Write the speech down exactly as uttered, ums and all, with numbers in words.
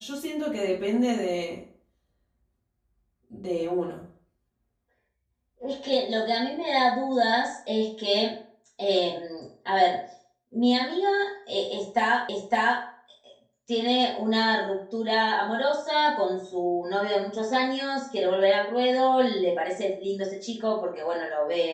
Yo siento que depende de, de uno. Es que lo que a mí me da dudas es que, eh, a ver, mi amiga eh, está, está, tiene una ruptura amorosa con su novio de muchos años, quiere volver al ruedo, le parece lindo ese chico porque, bueno, lo ve